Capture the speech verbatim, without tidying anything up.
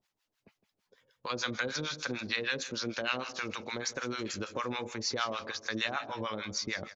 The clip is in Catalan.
Les empreses estrangeres presentaran els seus documents traduïts de forma oficial al castellà o valencià.